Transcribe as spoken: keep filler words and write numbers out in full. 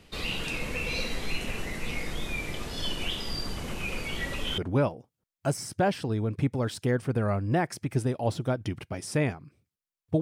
Goodwill, especially when people are scared for their own necks because they also got duped by Sam. But